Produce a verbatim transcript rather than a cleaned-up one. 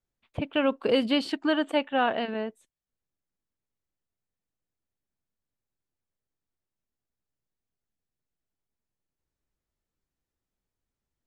Tekrar oku. Ece, şıkları tekrar, evet.